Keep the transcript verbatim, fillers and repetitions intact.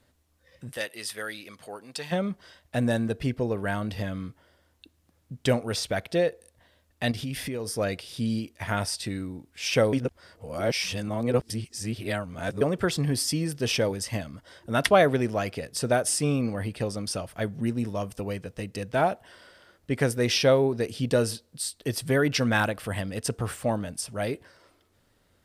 that is very important to him, and then the people around him don't respect it, and he feels like he has to show the the only person who sees the show is him, and that's why I really like it. So that scene where he kills himself, I really love the way that they did that, because they show that he does, it's very dramatic for him. It's a performance, right?